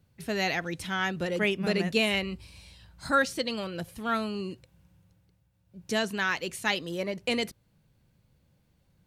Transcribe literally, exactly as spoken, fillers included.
for that every time. But Great but again, her sitting on the throne does not excite me, and it and it's